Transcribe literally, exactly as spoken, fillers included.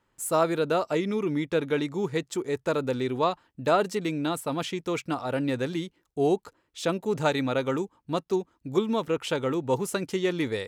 ಸಾವಿರದ ಐನೂರು ಮೀಟರ್ಗಳಿಗೂ ಹೆಚ್ಚು ಎತ್ತರದಲ್ಲಿರುವ ಡಾರ್ಜಿಲಿಂಗ್ನ ಸಮಶೀತೋಷ್ಣ ಅರಣ್ಯದಲ್ಲಿ ಓಕ್, ಶಂಕುಧಾರಿ ಮರಗಳು ಮತ್ತು ಗುಲ್ಮ ವೃಕ್ಷಗಳು ಬಹುಸಂಖ್ಯೆಯಲ್ಲಿವೆ.